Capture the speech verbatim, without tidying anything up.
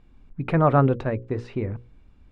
We cannot undertake this here.